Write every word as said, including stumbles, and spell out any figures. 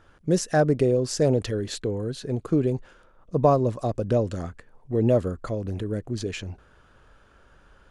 Miss Abigail's sanitary stores, including a bottle of Opadeldoc, were never called into requisition.